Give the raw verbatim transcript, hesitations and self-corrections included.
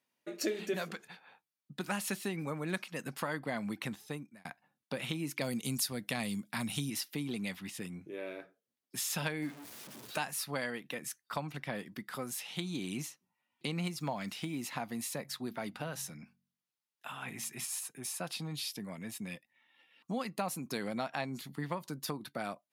Two different... No, but, but that's the thing. When we're looking at the program, we can think that. But he is going into a game and he is feeling everything. Yeah. So that's where it gets complicated, because he is, in his mind, he is having sex with a person. Oh, it's it's, it's such an interesting one, isn't it? What it doesn't do, and I, and we've often talked about